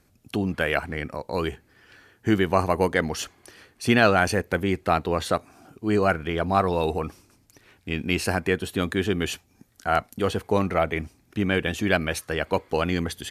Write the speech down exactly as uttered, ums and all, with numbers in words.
tunteja, niin oli hyvin vahva kokemus. Sinällään se, että viittaan tuossa Lillardiin ja Marlowhun, niin niissähän tietysti on kysymys ää, Joseph Conradin Pimeyden sydämestä ja Coppolan ilmestys,